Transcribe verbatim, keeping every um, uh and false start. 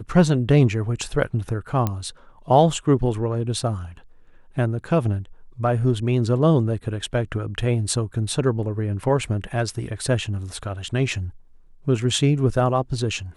the present danger which threatened their cause, all scruples were laid aside, and the covenant, by whose means alone they could expect to obtain so considerable a reinforcement as the accession of the Scottish nation, was received without opposition.